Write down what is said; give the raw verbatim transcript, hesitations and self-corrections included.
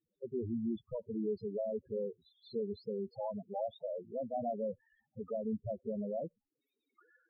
people who use property as a way to service their retirement lifestyle. Won't that have a, a great impact down the road?